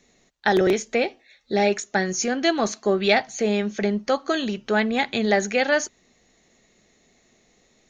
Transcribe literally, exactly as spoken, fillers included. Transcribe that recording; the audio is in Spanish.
Al oeste, la expansión de Moscovia se enfrentó con Lituania en las guerras